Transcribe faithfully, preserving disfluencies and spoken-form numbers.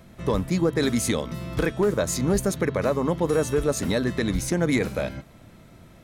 Tu antigua televisión. Recuerda, si no estás preparado no podrás ver la señal de televisión abierta.